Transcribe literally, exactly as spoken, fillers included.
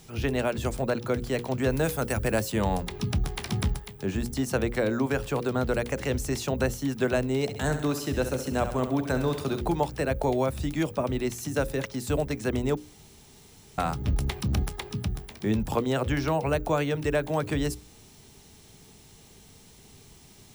général sur fond d'alcool qui a conduit à neuf interpellations. Justice avec l'ouverture demain de la quatrième session d'assises de l'année. Un dossier d'assassinat à Pointe-Boute, un autre de coup mortel à Kawa figure parmi les six affaires qui seront examinées au... Ah. Une première du genre, l'aquarium des Lagons accueillait